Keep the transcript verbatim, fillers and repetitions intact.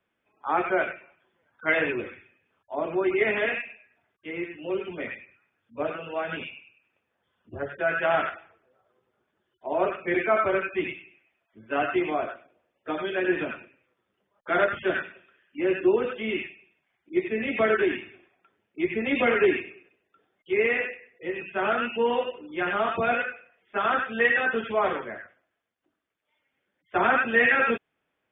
आकर खड़े हुए, और वो ये है कि इस मुल्क में बदउनवानी, भ्रष्टाचार और फिरका परस्ती, जातिवाद, कम्युनलिज्म, करप्शन, ये दो चीज इतनी बढ़ गई, इतनी बढ़ गई कि इंसान को यहाँ पर सांस लेना दुश्वार हो गया, सांस लेना